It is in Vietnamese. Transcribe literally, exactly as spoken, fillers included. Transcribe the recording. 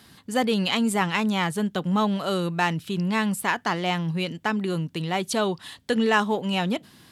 Gia đình anh Giàng A Nhà dân tộc Mông ở bản Phìn Ngang, xã Tà Lèng, huyện Tam Đường, tỉnh Lai Châu, từng là hộ nghèo nhất